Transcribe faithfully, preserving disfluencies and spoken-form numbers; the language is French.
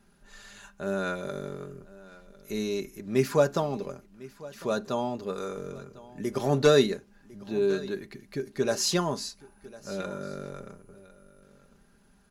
Euh, et, mais il faut attendre. Il faut attendre euh, les grands deuils de, de, que, que la science euh,